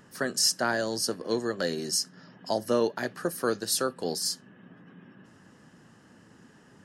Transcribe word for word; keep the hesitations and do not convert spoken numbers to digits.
different styles of overlays, although I prefer the circles.